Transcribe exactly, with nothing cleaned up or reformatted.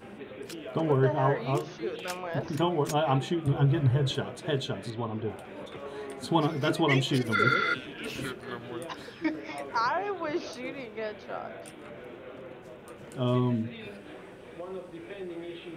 Don't worry. I'll, are you I'll, shooting them with? Don't worry. I, I'm shooting. I'm getting headshots. Headshots is what I'm doing. That's what. I, that's what I'm shooting them with. I was shooting headshots. Um. One of defending issues